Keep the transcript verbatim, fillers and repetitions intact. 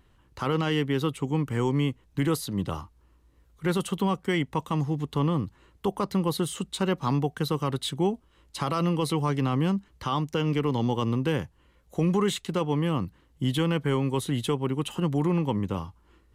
다른 아이에 비해서 조금 배움이 느렸습니다. 그래서 초등학교에 입학한 후부터는 똑같은 것을 수차례 반복해서 가르치고 잘하는 것을 확인하면 다음 단계로 넘어갔는데 공부를 시키다 보면 이전에 배운 것을 잊어버리고 전혀 모르는 겁니다.